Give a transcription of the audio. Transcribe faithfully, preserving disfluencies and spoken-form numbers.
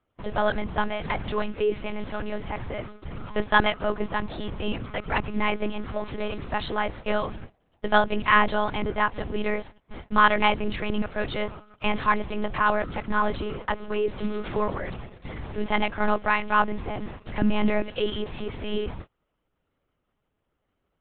Development Summit at Joint Base San Antonio, Texas. The summit focused on key themes like recognizing and cultivating specialized skills, developing agile and adaptive leaders, modernizing training approaches, and harnessing the power of technology as ways to move forward. Lieutenant Colonel Brian Robinson, Commander of A E T C,